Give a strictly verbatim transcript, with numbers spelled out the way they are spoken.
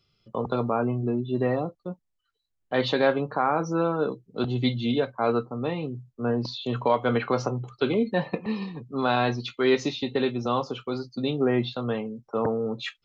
Então, trabalho em inglês direto. Aí chegava em casa, eu, eu dividia a casa também, mas a gente obviamente conversava em português, né? Mas, tipo, eu ia assistir televisão, essas coisas tudo em inglês também. Então, tipo,